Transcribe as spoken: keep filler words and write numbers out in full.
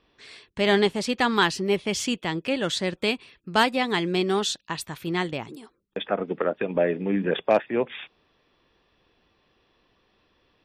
Pero necesitan más, necesitan que los ERTE vayan al menos hasta final de año. Esta recuperación va a ir muy despacio.